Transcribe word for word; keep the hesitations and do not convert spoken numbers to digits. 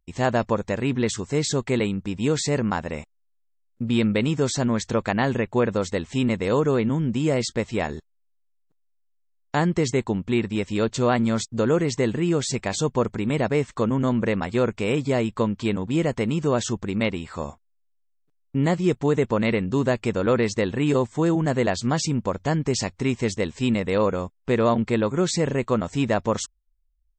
por terrible suceso que le impidió ser madre. Bienvenidos a nuestro canal Recuerdos del Cine de Oro en un día especial. Antes de cumplir dieciocho años, Dolores del Río se casó por primera vez con un hombre mayor que ella y con quien hubiera tenido a su primer hijo. Nadie puede poner en duda que Dolores del Río fue una de las más importantes actrices del cine de oro, pero aunque logró ser reconocida por su